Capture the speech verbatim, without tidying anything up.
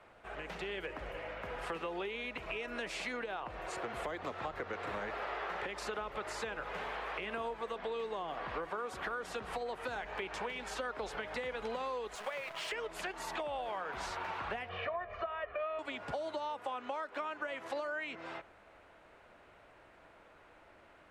McDavid for the lead in the shootout. He's been fighting the puck a bit tonight. Picks it up at center. In over the blue line. Reverse curse in full effect. Between circles. McDavid loads. Wade shoots and scores. That short side move he pulled off on Marc-Andre Fleury.